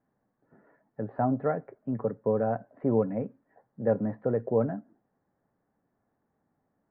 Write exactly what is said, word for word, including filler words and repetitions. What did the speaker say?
El soundtrack incorpora "Siboney" de Ernesto Lecuona.